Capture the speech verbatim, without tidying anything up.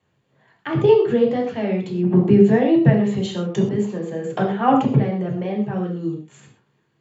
I think greater clarity would be very beneficial to businesses on how to plan their manpower needs.